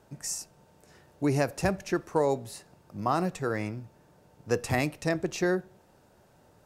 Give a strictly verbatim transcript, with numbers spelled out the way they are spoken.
We have temperature probes monitoring the tank temperature,